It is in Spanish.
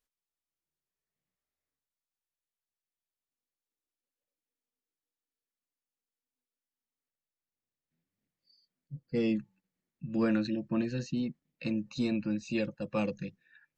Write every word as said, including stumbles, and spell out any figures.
Ok, bueno, si lo pones así, entiendo en cierta parte.